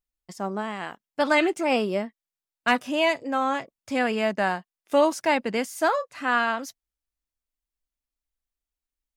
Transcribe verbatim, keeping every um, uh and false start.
It's on that. But let me tell you, I can't not tell you the full scope of this. Sometimes